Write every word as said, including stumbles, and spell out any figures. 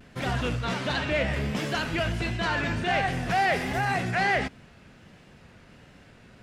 Скажут нам заметь, и забьемся на лицей. Эй, эй, эй!